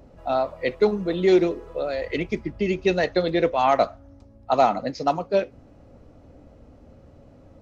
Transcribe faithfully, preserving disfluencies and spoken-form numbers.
ഏറ്റവും വലിയൊരു എനിക്ക് കിട്ടിയിരിക്കുന്ന ഏറ്റവും വലിയൊരു പാഠം അതാണ്. മീൻസ് നമുക്ക്